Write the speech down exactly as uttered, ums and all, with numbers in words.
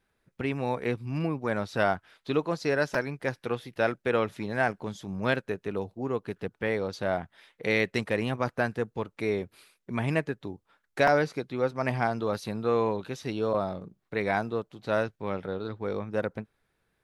Primo, es muy bueno, o sea, tú lo consideras alguien castroso y tal, pero al final, con su muerte, te lo juro que te pega, o sea, eh, te encariñas bastante porque, imagínate tú, cada vez que tú ibas manejando, haciendo, qué sé yo, ah, pregando, tú sabes, por alrededor del juego, de repente